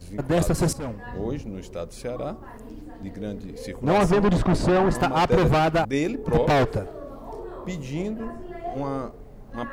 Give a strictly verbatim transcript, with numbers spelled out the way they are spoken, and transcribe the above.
desta sessão. Hoje, no estado do Ceará, de grande circulação. Não havendo discussão, está aprovada dele próprio, a pauta. Pedindo uma